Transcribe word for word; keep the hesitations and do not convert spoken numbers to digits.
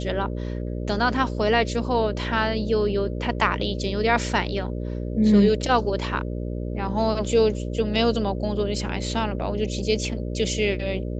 觉了。等到他回来之后，他又有他打了一针，有点反应，所以又照顾他，然后就就没有这么工作，就想哎算了吧，我就直接请就是